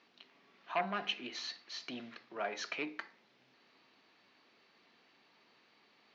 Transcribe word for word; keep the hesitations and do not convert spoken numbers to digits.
How much is Steamed Rice Cake?